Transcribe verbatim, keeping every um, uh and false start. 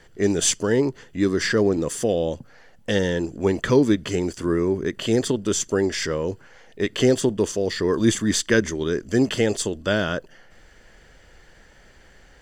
in the spring, you have a show in the fall. And when COVID came through, it canceled the spring show. It canceled the fall show, or at least rescheduled it, then canceled that.